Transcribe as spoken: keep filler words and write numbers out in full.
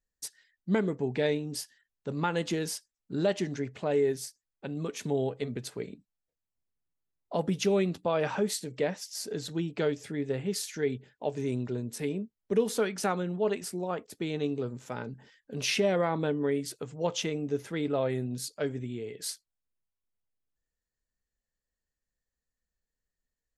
memorable games, the managers, legendary players, and much more in between. I'll be joined by a host of guests as we go through the history of the England team, but also examine what it's like to be an England fan and share our memories of watching the Three Lions over the years.